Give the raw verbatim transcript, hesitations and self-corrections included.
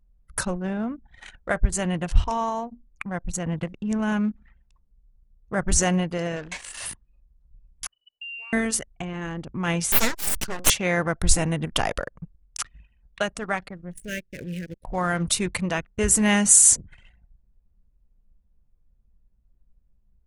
Kalum, Representative Hall, Representative Elam, Representative and myself, co-chair Representative Dybert. Let the record reflect that we have a quorum to conduct business.